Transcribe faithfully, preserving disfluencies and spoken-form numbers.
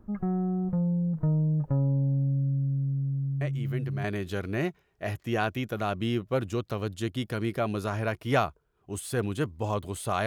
Event manager نے احتیاطی تدابیر پر جو توجہ کی کمی کا مظاہرہ کیا اس سے مجھے بہت غصہ آیا۔